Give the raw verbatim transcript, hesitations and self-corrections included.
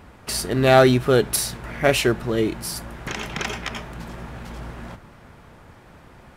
And now you put pressure plates.